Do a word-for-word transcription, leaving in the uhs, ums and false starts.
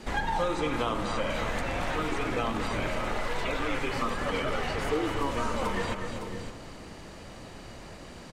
Closing down sale. Closing down sale. Every business player, full program.